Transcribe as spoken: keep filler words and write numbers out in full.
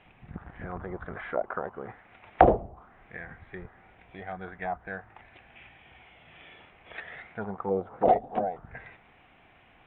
I don't think it's going to shut correctly. There, see, see how there's a gap there? Doesn't close quite right.